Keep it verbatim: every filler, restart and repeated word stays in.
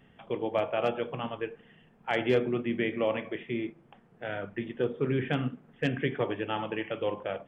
করব বা তারা যখন আমাদের আইডিয়াগুলো দিবে এগুলো অনেক বেশি ডিজিটাল সলিউশন সেন্ট্রিক হবে, যে না আমাদের এটা দরকার।